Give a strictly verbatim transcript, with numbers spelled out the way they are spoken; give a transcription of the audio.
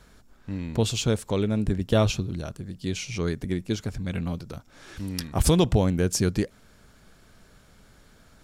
Mm. Πόσο σου ευκολύνανε τη δικιά σου δουλειά, τη δική σου ζωή, την δική σου καθημερινότητα. Mm. Αυτό είναι το point, έτσι, ότι